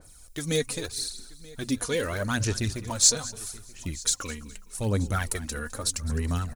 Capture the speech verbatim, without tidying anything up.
Give me a kiss. I declare I am agitated myself, she exclaimed, falling back into her customary manner.